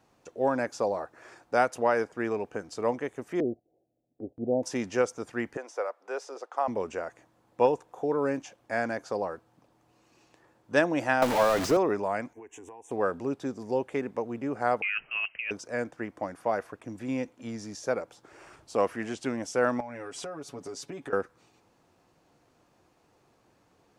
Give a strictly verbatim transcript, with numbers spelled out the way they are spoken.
or an X L R. That's why the three little pins. So don't get confused if you don't see just the three pin setup. This is a combo jack, both quarter inch and X L R. Then we have our auxiliary line, which is also where our Bluetooth is located, but we do have and three point five for convenient, easy setups. So if you're just doing a ceremony or a service with a speaker,